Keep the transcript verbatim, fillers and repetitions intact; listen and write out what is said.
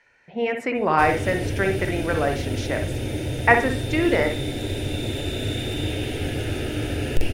enhancing lives and strengthening relationships. As a student,